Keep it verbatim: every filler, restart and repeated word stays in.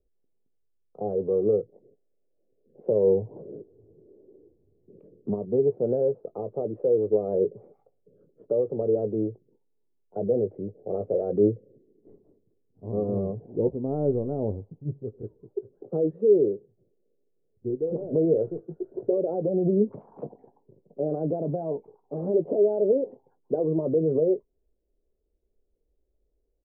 All right, bro, look. So, my biggest finesse, I'll probably say, was like, stole somebody's I D, identity, when I say I D. Um, Go for my eyes on that one. Like, shit. But yeah, stole the identity, and I got about one hundred K out of it. That was my biggest rate.